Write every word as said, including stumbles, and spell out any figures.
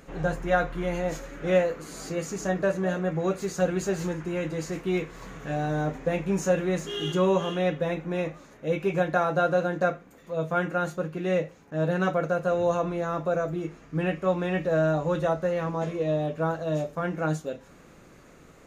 दस्तयाब किए हैं। ये सीएससी सेंटर्स में हमें बहुत सी सर्विसेज मिलती है, जैसे कि बैंकिंग सर्विस, जो हमें बैंक में एक एक घंटा आधा आधा घंटा फंड ट्रांसफ़र के लिए रहना पड़ता था, वो हम यहाँ पर अभी मिनट टू मिनट हो जाता है हमारी फंड ट्रांसफ़र।